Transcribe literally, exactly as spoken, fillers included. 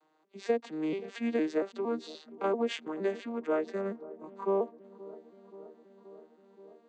He said to me a few days afterwards, "I wish my nephew would write her a call."